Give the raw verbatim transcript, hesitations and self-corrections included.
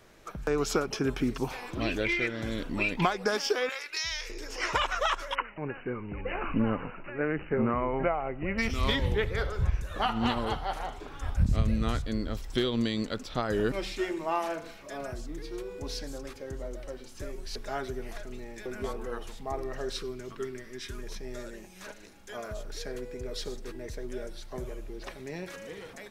Hey, what's up to the people? Mike, that shit ain't Mike. Mike, that shit ain't it. I want to film you now. No. Let me film no. you. Dog, you need to film. No. I'm not in a filming attire. We're going to stream live on uh, YouTube. We'll send the link to everybody to purchase tickets. The guys are going to come in, they'll do a model rehearsal, and they'll bring their instruments in and uh, set everything up so the next day we have, all we got to do is come in.